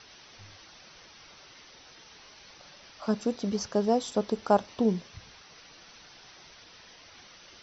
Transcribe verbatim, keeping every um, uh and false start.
хочу тебе сказать что ты cartoon